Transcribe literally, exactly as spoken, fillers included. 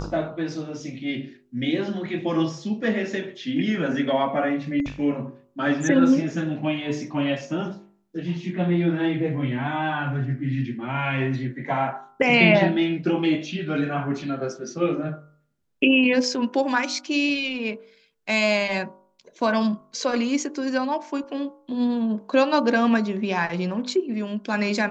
está com pessoas assim que, mesmo que foram super receptivas, igual aparentemente foram, mas mesmo Sim. assim você não conhece, conhece tanto, a gente fica meio, né, envergonhado de pedir demais, de ficar é. se sentindo meio intrometido ali na rotina das pessoas, né? Isso, por mais que é, foram solícitos, eu não fui com um cronograma de viagem, não tive um planejamento